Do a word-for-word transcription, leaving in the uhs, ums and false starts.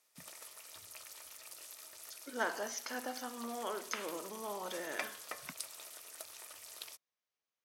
La cascata fa molto rumore.